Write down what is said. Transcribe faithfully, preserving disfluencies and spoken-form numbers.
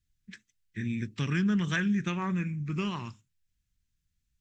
اللي اضطرينا نغلي طبعا البضاعة.